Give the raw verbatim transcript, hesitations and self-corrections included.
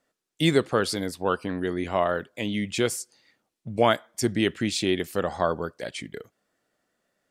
either person is working really hard and you just want to be appreciated for the hard work that you do.